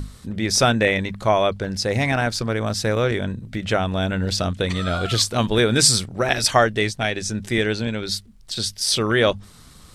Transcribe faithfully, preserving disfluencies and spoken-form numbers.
It'd be a Sunday, and he'd call up and say, hang on, I have somebody who wants to say hello to you, and it'd be John Lennon or something, you know, just unbelievable. And this is as Hard Day's Night is in theaters. I mean, it was just surreal.